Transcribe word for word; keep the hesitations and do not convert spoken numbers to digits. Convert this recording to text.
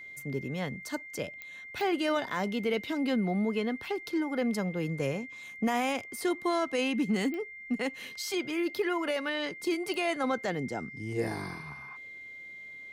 말씀드리면 첫째, 팔 개월 아기들의 평균 몸무게는 팔 킬로그램 정도인데 나의 슈퍼 베이비는 십일 킬로그램을 진지게 넘었다는 점. 이야.